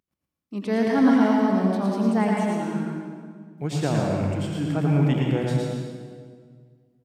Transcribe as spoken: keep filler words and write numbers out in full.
你觉得他们还有可能重新在一起吗？我想，就是他的目的应该是